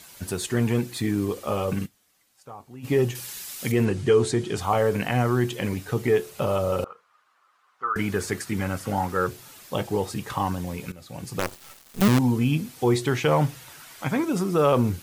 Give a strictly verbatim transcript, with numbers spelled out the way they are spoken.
It's astringent to um, stop leakage. Again, the dosage is higher than average, and we cook it uh, thirty to sixty minutes longer, like we'll see commonly in this one. So that's Mu Li oyster shell. I think this is um